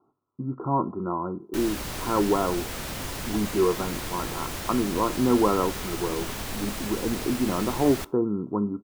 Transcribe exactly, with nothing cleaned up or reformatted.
you can't deny is how well we do events like that. I mean, like nowhere else in the world. We, we, and, you know, and the whole thing when you